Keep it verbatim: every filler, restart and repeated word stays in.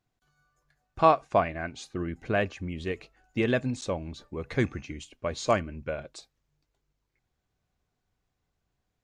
Part financed through Pledge Music, the eleven songs were co-produced by Simon Burt.